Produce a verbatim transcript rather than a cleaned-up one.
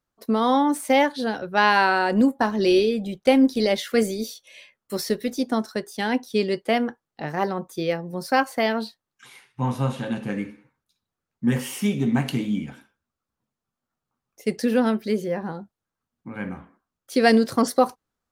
Serge va nous parler du thème qu'il a choisi pour ce petit entretien qui est le thème ralentir. Bonsoir Serge. Bonsoir chère Nathalie. Merci de m'accueillir. C'est toujours un plaisir. Hein. Vraiment. Tu vas nous transporter